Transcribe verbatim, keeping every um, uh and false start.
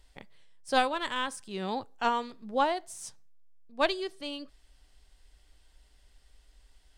So I want to ask you, um, what's, what do you think